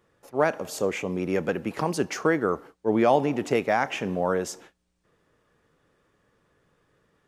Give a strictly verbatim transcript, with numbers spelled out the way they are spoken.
threat of social media, but it becomes a trigger where we all need to take action more is